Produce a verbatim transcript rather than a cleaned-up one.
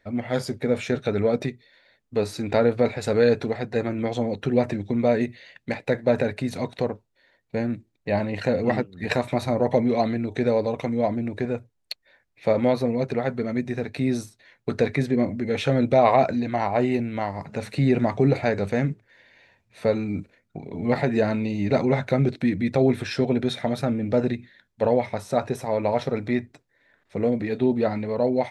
محاسب كده في شركة دلوقتي. بس انت عارف بقى الحسابات، الواحد دايما معظم طول الوقت بيكون بقى ايه، محتاج بقى تركيز اكتر. فاهم يعني يخ... واحد امم. يخاف مثلا رقم يقع منه كده ولا رقم يقع منه كده. فمعظم الوقت الواحد بيبقى مدي تركيز، والتركيز بيبقى, بيبقى شامل بقى عقل مع عين مع تفكير مع كل حاجة. فاهم. فالواحد يعني لا، والواحد كمان بت- بي- بيطول في الشغل، بيصحى مثلا من بدري، بروح على الساعة تسعة ولا عشرة البيت. فاللي هو يا دوب يعني بروح